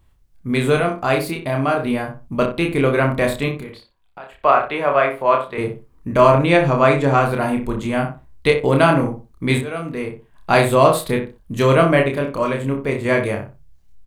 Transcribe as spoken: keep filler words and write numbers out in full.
ਮਿਜ਼ੋਰਮ ਆਈ C M R ਦੀਆਂ ਬੱਤੀ kilogram testing kits ਅੱਜ ਭਾਰਤੀ ਹਵਾਈ ਫ਼ੌਜ ਦੇ ਡੌਰਨੀਅਰ ਹਵਾਈ ਜਹਾਜ਼ ਰਾਹੀਂ ਪੁੱਜੀਆਂ ਤੇ ਉਨ੍ਹਾਂ ਨੂੰ ਮਿਜ਼ੋਰਮ ਦੇ ਆਈਜ਼ੌਲ ਸਥਿਤ ਜ਼ੋਰਮ ਮੈਡੀਕਲ ਕਾਲਜ ਨੂੰ ਭੇਜਿਆ ਗਿਆ।